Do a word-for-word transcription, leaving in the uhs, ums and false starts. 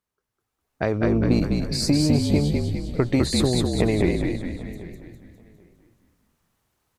I will be seeing him pretty soon anyway.